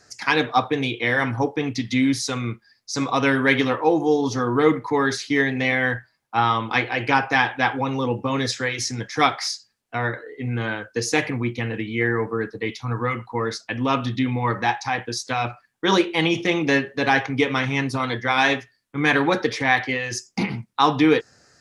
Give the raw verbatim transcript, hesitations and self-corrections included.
It's kind of up in the air. I'm hoping to do some some other regular ovals or a road course here and there. Um, I, I got that that one little bonus race in the trucks or in the, the second weekend of the year over at the Daytona Road Course. I'd love to do more of that type of stuff. Really anything that, that I can get my hands on to drive, no matter what the track is, I'll do it.